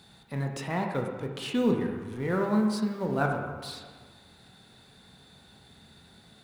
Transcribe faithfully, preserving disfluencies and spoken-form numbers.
An attack of peculiar virulence and malevolence.